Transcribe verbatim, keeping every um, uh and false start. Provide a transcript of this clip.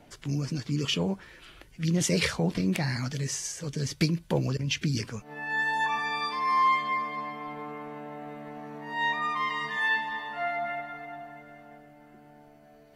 Man muss natürlich schon wie ein Echo geben oder ein, oder ein Ping-Pong oder ein Spiegel.